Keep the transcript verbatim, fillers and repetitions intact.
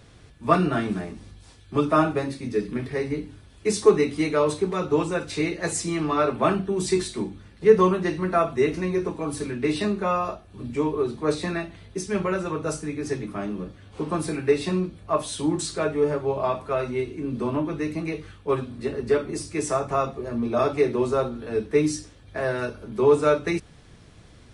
One nine nine Multan bench की judgement है ये, इसको देखिएगा। उसके बाद दो हज़ार छह S C M R one two six to, ये दोनों जजमेंट आप देख लेंगे तो कंसोलिडेशन का जो क्वेश्चन है इसमें बड़ा जबरदस्त तरीके से डिफाइन हुआ है। तो कंसोलिडेशन ऑफ सूट्स का जो है वो आपका ये इन दोनों को देखेंगे, और जब इसके साथ आप मिला के दो हजार तेईस दो हजार तेईस